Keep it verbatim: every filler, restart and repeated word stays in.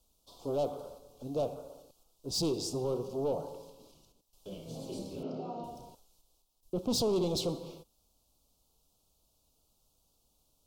forever and ever. This is the word of the Lord. The epistle reading is from